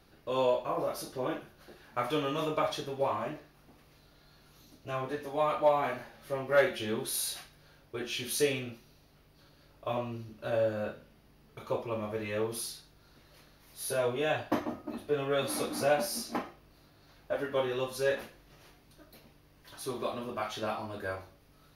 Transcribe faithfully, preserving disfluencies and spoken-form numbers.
Oh, oh, that's the point. I've done another batch of the wine. Now I did the white wine from grape juice, which you've seen on uh, a couple of my videos. So yeah, it's been a real success. Everybody loves it. So we've got another batch of that on the go.